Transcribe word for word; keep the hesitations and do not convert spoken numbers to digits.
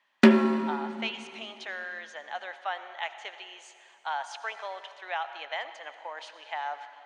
uh, face painters and other fun activities uh, sprinkled throughout the event. And of course, we have